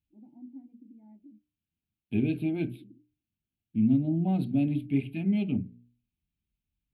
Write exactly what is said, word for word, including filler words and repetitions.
O da Antalya gibi yerde. Evet evet. İnanılmaz. Ben hiç beklemiyordum.